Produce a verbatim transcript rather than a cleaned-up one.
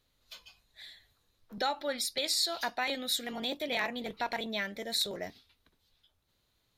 Dopo il spesso appaiono sulle monete le armi del Papa regnante da sole.